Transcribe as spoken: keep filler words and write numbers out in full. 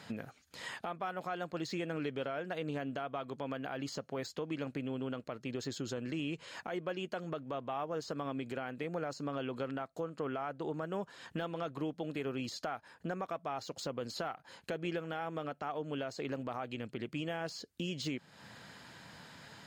Ang panukalang polisiya ng liberal na inihanda bago pa man naalis sa pwesto bilang pinuno ng partido si Susan Lee ay balitang magbabawal sa mga migrante mula sa mga lugar na kontrolado umano ng mga grupong terorista na makapasok sa bansa, kabilang na ang mga tao mula sa ilang bahagi ng Pilipinas, Egypt,